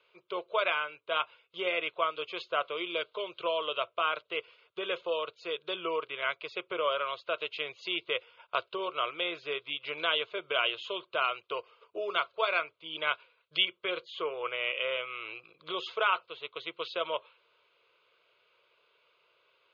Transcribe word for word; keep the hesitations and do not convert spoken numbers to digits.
quaranta ieri, quando c'è stato il controllo da parte delle forze dell'ordine, anche se però erano state censite attorno al mese di gennaio-febbraio soltanto una quarantina di persone. Ehm, lo sfratto, se così possiamo